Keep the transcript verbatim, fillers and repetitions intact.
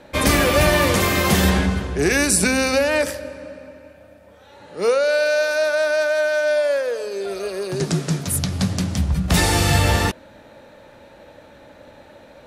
Is de weg. Hey.